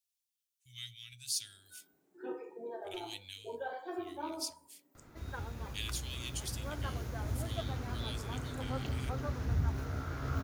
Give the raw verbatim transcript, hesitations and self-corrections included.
who I wanted to serve, but now I know who I want to serve. And it's really interesting to go from realizing that, okay, I